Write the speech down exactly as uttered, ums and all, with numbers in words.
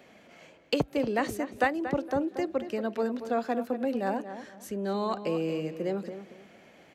Este enlace es tan importante porque no podemos trabajar en forma aislada, sino eh, tenemos que